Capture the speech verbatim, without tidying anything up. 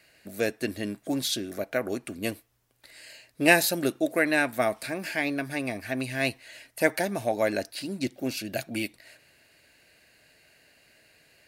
về tình hình quân sự và trao đổi tù nhân. Nga xâm lược Ukraine vào tháng hai năm hai nghìn không trăm hai mươi hai theo cái mà họ gọi là chiến dịch quân sự đặc biệt